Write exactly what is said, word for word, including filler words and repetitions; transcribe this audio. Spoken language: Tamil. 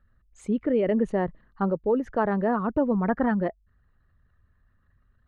சீக்கிரம் இறங்கு சார், அங்க போலீஸ்காரங்க ஆட்டோவை மடக்குறாங்க.